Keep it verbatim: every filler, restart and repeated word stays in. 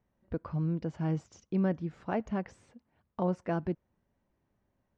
bekommen. Das heißt, immer die Freitagsausgabe